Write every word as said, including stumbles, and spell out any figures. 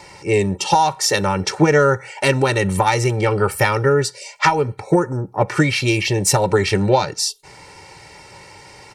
in talks and on Twitter and when advising younger founders how important appreciation and celebration was.